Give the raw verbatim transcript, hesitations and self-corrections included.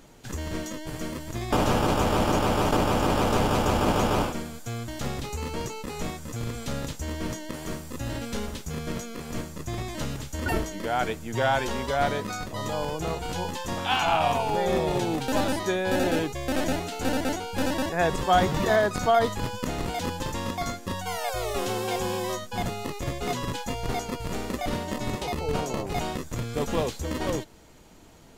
You got it, you got it, you got it. Oh no, oh no. Oh, man, busted. Go ahead, Spike, go ahead, Spike. Oh, so close, so close.